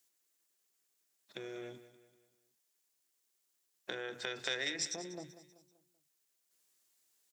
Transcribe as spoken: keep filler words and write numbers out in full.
آه، آه، تا تا ايه استنى.